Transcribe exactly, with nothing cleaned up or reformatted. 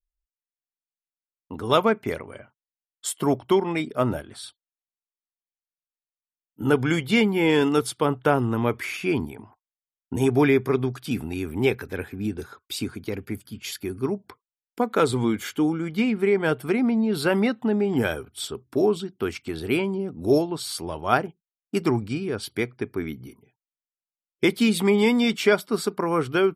Глава первая. Структурный анализ. Наблюдение над спонтанным общением, наиболее продуктивные в некоторых видах психотерапевтических групп, показывают, что у людей время от времени заметно меняются позы, точки зрения, голос, словарь и другие аспекты поведения. Эти изменения часто сопровождают